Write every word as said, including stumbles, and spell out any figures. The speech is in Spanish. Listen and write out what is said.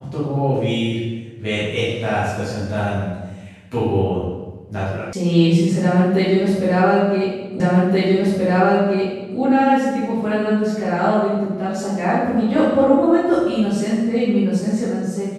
tocó vivir, ver esta situación tan poco natural. Sí, sinceramente yo no esperaba que, sinceramente yo no esperaba que una de ese tipo fuera tan descarado de intentar sacar, porque yo por un momento inocente, en mi inocencia pensé,